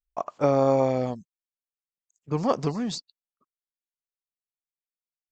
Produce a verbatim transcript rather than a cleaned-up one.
Ah, euh, donne-moi, donne-moi une...